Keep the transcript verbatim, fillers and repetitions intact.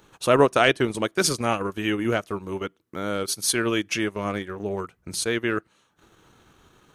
So I wrote to iTunes. I'm like, this is not a review. You have to remove it. Uh, sincerely, Giovanni, your Lord and Savior.